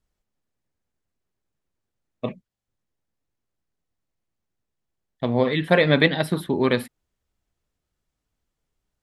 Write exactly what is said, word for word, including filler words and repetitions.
طب طب هو ايه الفرق ما بين اسوس واورس؟